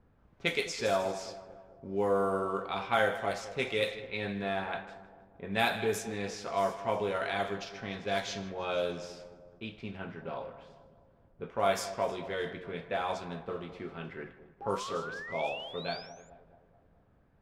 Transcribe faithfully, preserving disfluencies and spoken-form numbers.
ticket sales were a higher price ticket, and that in that business, our probably our average transaction was eighteen hundred dollars. The price probably varied between one thousand and thirty-two hundred per service call for that